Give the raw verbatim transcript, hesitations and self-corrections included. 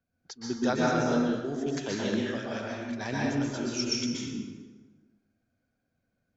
begann seine Profikarriere bei einem kleinen französischen Team.